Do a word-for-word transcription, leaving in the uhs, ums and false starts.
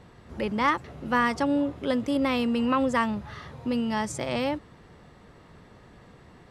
đền đáp. Và trong lần thi này mình mong rằng mình sẽ